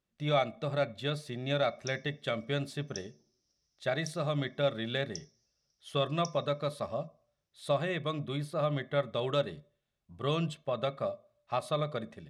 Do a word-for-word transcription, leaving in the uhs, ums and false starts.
ଦ୍ୱିତୀୟ ଆନ୍ତଃରାଜ୍ୟ senior athletic ଚାମ୍ପିଅନସିପ୍‌ରେ ଚାରିଶହ ମିଟର ରିଲେରେ ସ୍ୱର୍ଣ୍ଣ ପଦକ ସହ ଶହେ ଏବଂ ଦୁଇଶହ ମିଟର ଦୌଡ଼ରେ ବ୍ରୋଞ୍ଜ ପଦକ ହାସଲ କରିଥିଲେ ।